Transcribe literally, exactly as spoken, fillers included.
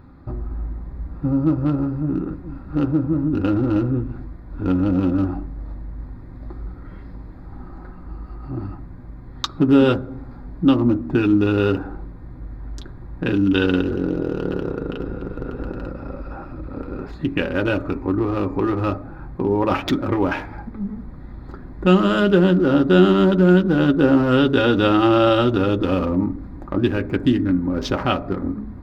هذا نغمة ال ال سيكا عراق يقولوها يقولوها وراحة الأرواح. عليها كثير من المواشحات.